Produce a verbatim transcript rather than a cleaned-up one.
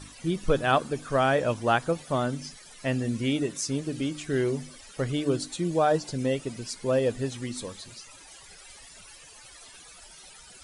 He put out the cry of lack of funds, and indeed it seemed to be true, for he was too wise to make a display of his resources.